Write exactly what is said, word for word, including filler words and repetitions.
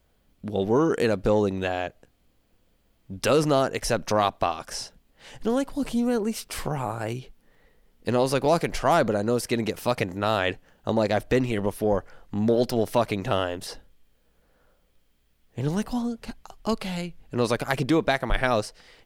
well, we're in a building that does not accept Dropbox. And they're like, well, can you at least try? And I was like, well, I can try, but I know it's going to get fucking denied. I'm like, I've been here before multiple fucking times. And I'm like, well, okay. And I was like, I can do it back at my house.